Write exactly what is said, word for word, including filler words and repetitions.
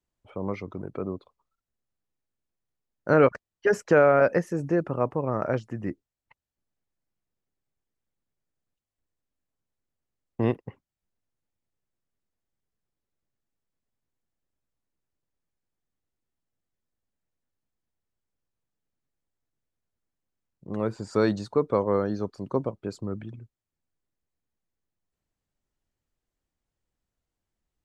Enfin, moi, j'en connais pas d'autres. Alors, qu'est-ce qu'un S S D par rapport à un H D D? Hmm. Ouais, c'est ça. Ils disent quoi par, euh, ils entendent quoi par pièce mobile?